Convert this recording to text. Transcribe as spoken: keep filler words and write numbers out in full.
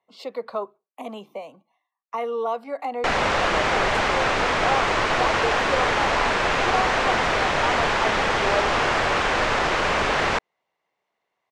sugarcoat anything. I love your energy. Oh, that